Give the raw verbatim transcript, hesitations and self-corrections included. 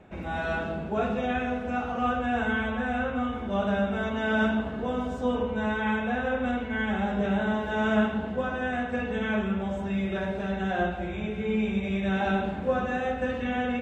واجعل ثأرنا على من ظلمنا وانصرنا على من عادانا ولا تجعل مصيبتنا في ديننا ولا تجعل